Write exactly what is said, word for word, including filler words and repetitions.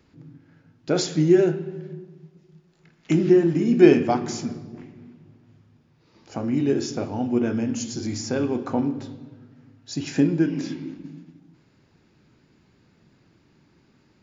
dass wir in der Liebe wachsen. Familie ist der Raum, wo der Mensch zu sich selber kommt, sich findet.